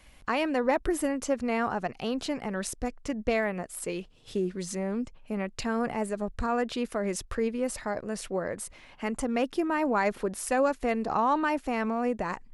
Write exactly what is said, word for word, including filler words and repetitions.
I am the representative now of an ancient and respected baronetcy, he resumed, in a tone as of apology for his previous heartless words, and to make you my wife would so offend all my family that,